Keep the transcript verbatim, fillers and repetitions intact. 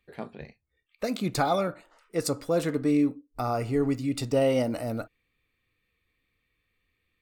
company. Thank you, Tyler. It's a pleasure to be uh, here with you today, and and